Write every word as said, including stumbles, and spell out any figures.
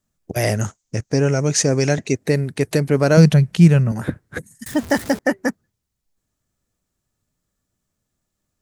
Bueno, espero la próxima pelar que estén, que estén preparados y tranquilos nomás.